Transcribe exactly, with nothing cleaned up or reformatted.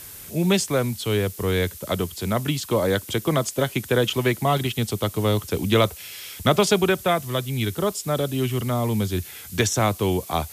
úmyslem, co je projekt Adopce na blízko a jak překonat strachy, které člověk má, když něco takového chce udělat. Na to se bude ptát Vladimír Kroc na Radiožurnálu mezi desátou a